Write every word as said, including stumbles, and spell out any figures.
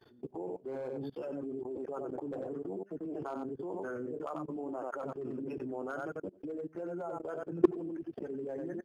በሚስጥራዊ ወይቷን ኩል አድርጎ ፍትህን አምጥቶ በጣም መሆን አካባቢ የሚሄድ መሆን አለበት። ስለዚህ ከዛ አንጻር ትልቁ ምልክት ያያየን